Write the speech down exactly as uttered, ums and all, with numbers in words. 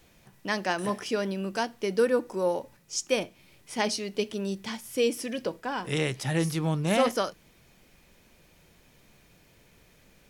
なんか目標に向かって努力をして最終的に達成するとか、えー、チャレンジもんね。そうそう